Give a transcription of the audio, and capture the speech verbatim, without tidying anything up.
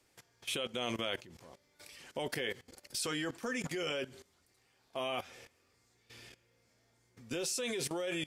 shut down the vacuum pump. Okay, so you're pretty good. Uh, this thing is ready